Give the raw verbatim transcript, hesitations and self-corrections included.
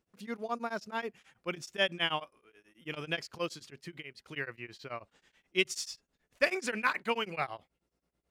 if you'd won last night, but instead now, you know, the next closest are two games clear of you. So it's things are not going well